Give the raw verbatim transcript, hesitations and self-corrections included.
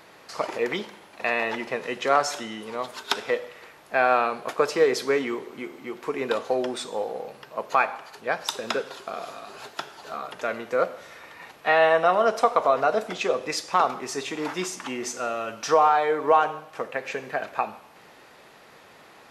It's quite heavy, and you can adjust the you know the head. Um, of course, here is where you, you, you put in the hose or a pipe, yeah, standard uh, uh, diameter. And I want to talk about another feature of this pump is actually this is a dry run protection kind of pump.